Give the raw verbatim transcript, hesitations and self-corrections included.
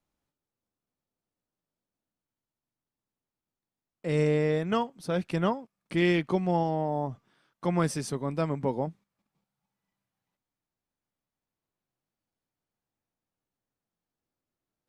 Eh, no, ¿sabés que no? ¿Qué, cómo, cómo es eso? Contame un poco.